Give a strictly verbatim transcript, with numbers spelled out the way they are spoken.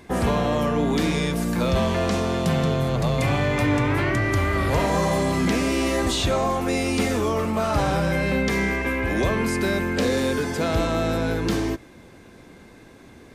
Far we've come. Hold me and show me you're mine, one step at a time.